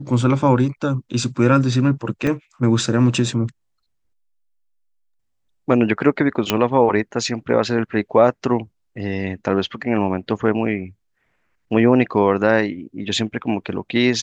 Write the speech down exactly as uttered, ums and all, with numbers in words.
consola favorita y si pudieras decirme el por qué, me gustaría muchísimo. Bueno, yo creo que mi consola favorita siempre va a ser el Play cuatro, eh, tal vez porque en el momento fue muy, muy único, ¿verdad? Y, y yo siempre como que lo quise